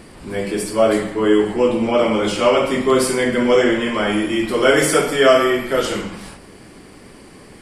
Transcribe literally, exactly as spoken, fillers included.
neke stvari koje u hodu moramo rešavati i koje se negde moraju njima i, i tolerisati, ali kažem,